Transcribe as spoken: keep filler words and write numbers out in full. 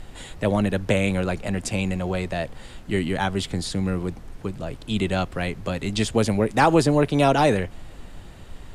that wanted to bang or like entertain in a way that your your average consumer would would like eat it up, right? But it just wasn't work. That wasn't working out either.